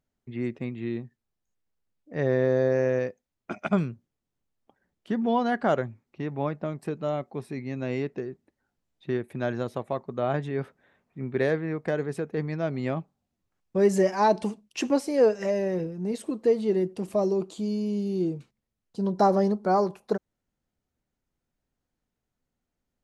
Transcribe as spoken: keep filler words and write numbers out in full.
Entendi, entendi. É... Que bom, né, cara? Que bom então que você tá conseguindo aí ter- te finalizar sua faculdade. Eu, em breve eu quero ver se eu termino a minha, ó. Pois é. Ah, tu, tipo assim, eu, é, nem escutei direito. Tu falou que, que não tava indo pra aula. Tu